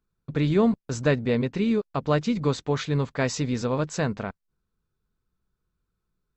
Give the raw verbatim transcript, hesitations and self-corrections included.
Прием, сдать биометрию, оплатить госпошлину в кассе визового центра.